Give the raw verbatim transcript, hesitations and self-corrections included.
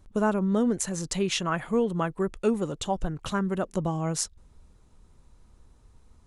Without a moment's hesitation, I hurled my grip over the top and clambered up the bars.